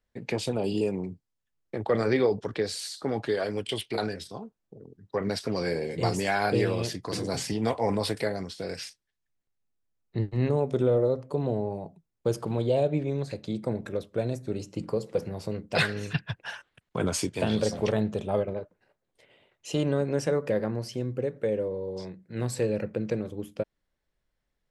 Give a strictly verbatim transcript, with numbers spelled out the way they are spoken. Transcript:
¿Qué hacen ahí en, en Cuerna? Digo, porque es como que hay muchos planes, ¿no? Cuerna es como de balnearios Este, y cosas así, ¿no? O no sé qué hagan ustedes. no, pues la verdad como, pues como ya vivimos aquí, como que los planes turísticos pues no son tan, Bueno, sí tienes tan razón. recurrentes, la verdad. Sí, no, no es algo que hagamos siempre, pero no sé, de repente nos gusta.